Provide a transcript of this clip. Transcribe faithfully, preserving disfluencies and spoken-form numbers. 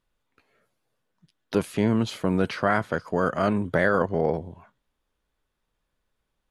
The fumes from the traffic were unbearable.